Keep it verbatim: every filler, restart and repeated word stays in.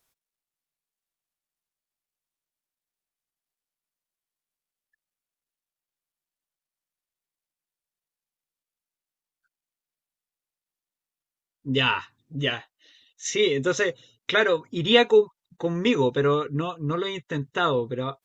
Ya, ya. Sí, entonces, claro, iría co- conmigo, pero no, no lo he intentado, pero